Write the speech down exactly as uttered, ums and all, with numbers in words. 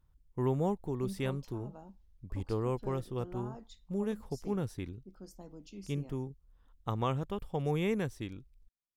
ৰোমৰ কলোচিয়ামটো ভিতৰৰ পৰা চোৱাটো মোৰ এক সপোন আছিল, কিন্তু আমাৰ হাতত সময়েই নাছিল